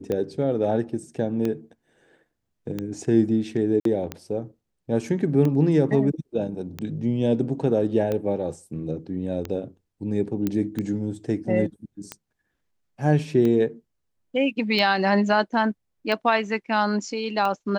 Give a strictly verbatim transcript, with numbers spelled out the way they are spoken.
ihtiyaç var da herkes kendi e, sevdiği şeyleri yapsa. Ya çünkü bunu, bunu Evet. yapabiliriz yani. Dü- Dünyada bu kadar yer var aslında. Dünyada bunu yapabilecek gücümüz, Evet. teknolojimiz, her şeye. Şey gibi yani hani zaten yapay zekanın şeyiyle aslında